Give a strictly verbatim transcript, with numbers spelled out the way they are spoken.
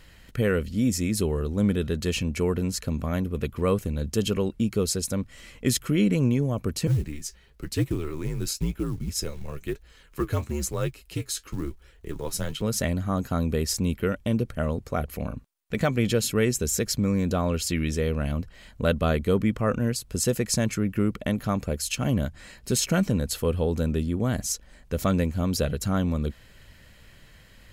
A pair of Yeezys, or limited edition Jordans, combined with a growth in a digital ecosystem, is creating new opportunities, particularly in the sneaker resale market, for companies like Kicks Crew, a Los Angeles and Hong Kong-based sneaker and apparel platform. The company just raised a six million dollars Series A round, led by Gobi Partners, Pacific Century Group, and Complex China, to strengthen its foothold in the U S. The funding comes at a time when the